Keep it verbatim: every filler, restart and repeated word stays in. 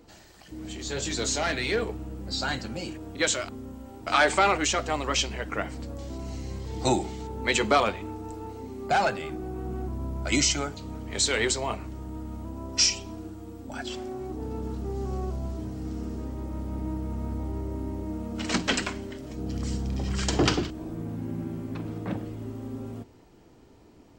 She says she's assigned to you. Assigned to me? Yes, sir. I found out who shot down the Russian aircraft. Who? Major Baladin. Baladin? Are you sure? Yes, sir. He was the one. Shh. Watch.